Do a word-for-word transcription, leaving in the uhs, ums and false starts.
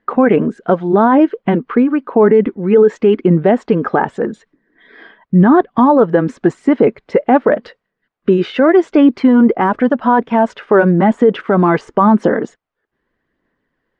recordings of live and pre-recorded real estate investing classes, not all of them specific to Everett. Be sure to stay tuned after the podcast for a message from our sponsors.